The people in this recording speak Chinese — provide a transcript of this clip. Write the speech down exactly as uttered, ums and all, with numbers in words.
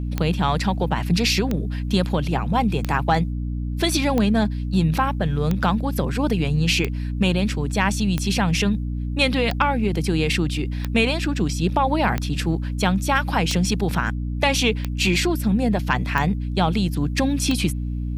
回调超过 百分之十五， 跌破两万点大关。分析认为呢，引发本轮港股走弱的原因是美联储加息预期上升。面对二月的就业数据，美联储主席鲍威尔提出将加快升息步伐，但是指数层面的反弹要立足中期去